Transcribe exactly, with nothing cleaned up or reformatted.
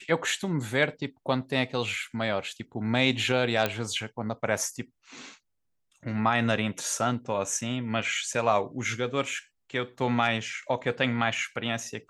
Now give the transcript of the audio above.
eu costumo ver, tipo, quando tem aqueles maiores, tipo o Major, e às vezes quando aparece, tipo, um minor interessante ou assim, mas, sei lá, os jogadores que eu estou mais, ou que eu tenho mais experiência, que